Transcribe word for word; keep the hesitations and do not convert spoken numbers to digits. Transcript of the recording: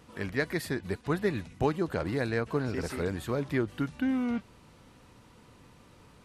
El día que se... Después del pollo que había Leo con el sí, referéndum, sí. Se va el tío... Tu, tu,